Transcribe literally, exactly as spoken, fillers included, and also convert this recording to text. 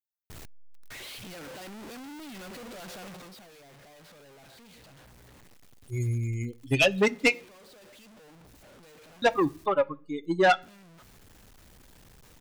Y también me imagino que toda esa responsabilidad cae sobre el artista. Eh, legalmente, la productora, porque ella